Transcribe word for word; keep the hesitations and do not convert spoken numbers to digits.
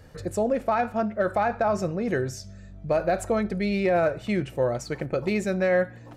It's only five hundred or five thousand liters, but that's going to be uh, huge for us. We can put these in there.